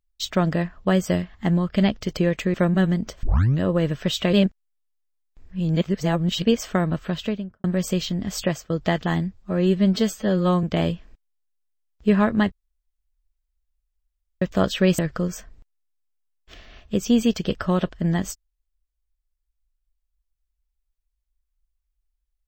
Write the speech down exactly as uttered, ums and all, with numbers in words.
stronger, wiser, and more connected to your truth for a moment. A wave of frustrating. This form of frustrating conversation, a stressful deadline, or even just a long day. Your heart might... Your thoughts race circles. It's easy to get caught up in that